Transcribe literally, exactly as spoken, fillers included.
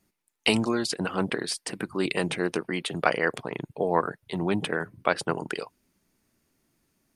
Anglers and hunters typically enter the region by airplane or, in winter, by snowmobile.